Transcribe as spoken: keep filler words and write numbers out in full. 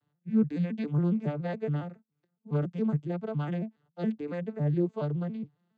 Utility म्हणून घ्या WagonR. वरती म्हटल्याप्रमाणे अल्टिमेट व्हॅल्यू फॉर मनी